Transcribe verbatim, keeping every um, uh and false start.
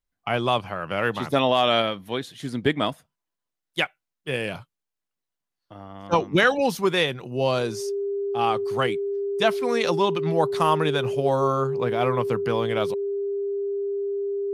I love her very much. She's done a lot of voice. She was in Big Mouth. Yeah, yeah, yeah. Um, so Werewolves Within was uh, great. Definitely a little bit more comedy than horror. Like I don't know if they're billing it as